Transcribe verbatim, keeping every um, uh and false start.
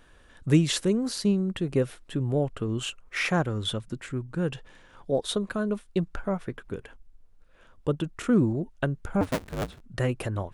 These things seem to give to mortals shadows of the true good, or some kind of imperfect good. But the true and perfect good they cannot